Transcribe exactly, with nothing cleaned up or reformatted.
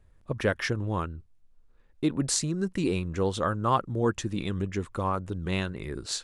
Objection one. It would seem that the angels are not more to the image of God than man is.